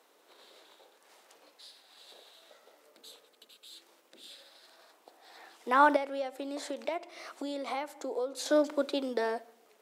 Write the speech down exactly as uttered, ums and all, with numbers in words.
Now that we are finished with that, we'll have to also put in the